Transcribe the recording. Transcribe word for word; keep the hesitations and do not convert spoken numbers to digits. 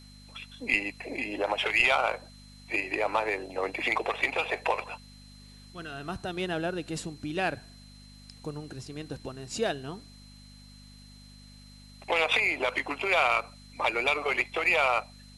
y, y la mayoría, diría más del noventa y cinco por ciento, se exporta. Bueno, además también hablar de que es un pilar con un crecimiento exponencial, ¿no? Bueno, sí, la apicultura a lo largo de la historia